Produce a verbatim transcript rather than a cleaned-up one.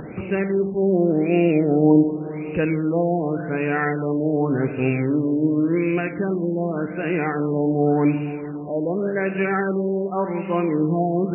يختلفون كلا سيعلمون ثم كلا سيعلمون ألم نجعل الأرض مهادا